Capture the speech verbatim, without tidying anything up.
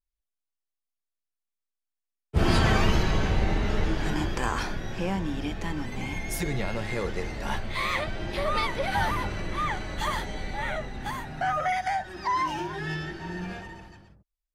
部屋に入れたのね。すぐにあの部屋を出るんだ。やめてよ。ごめんなさい。